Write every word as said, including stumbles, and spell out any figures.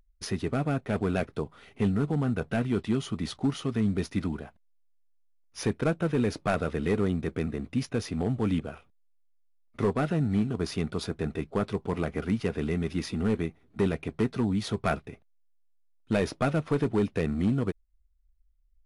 se llevaba a cabo el acto, el nuevo mandatario dio su discurso de investidura. Se trata de la espada del héroe independentista Simón Bolívar. Robada en mil novecientos setenta y cuatro por la guerrilla del eme diecinueve, de la que Petro hizo parte. La espada fue devuelta en mil novecientos